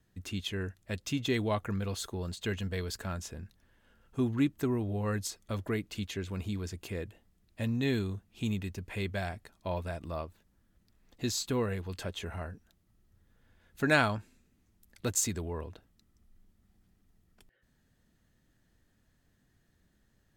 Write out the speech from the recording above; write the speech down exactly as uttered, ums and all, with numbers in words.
teacher at T J Walker Middle School in Sturgeon Bay, Wisconsin, who reaped the rewards of great teachers when he was a kid and knew he needed to pay back all that love. His story will touch your heart. For now, let's see the world.